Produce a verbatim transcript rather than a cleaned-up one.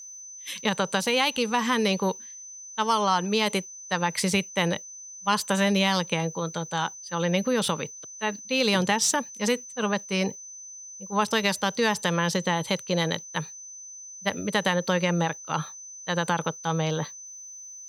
Ja tota, se jäikin vähän niin kuin tavallaan mietittäväksi sitten vasta sen jälkeen, kun tota, se oli niin kuin jo sovittu. Tämä diili on tässä ja sitten ruvettiin niin kuin vasta oikeastaan työstämään sitä, että hetkinen, että mitä, mitä tämä nyt oikein merkkaa, tätä tarkoittaa meille.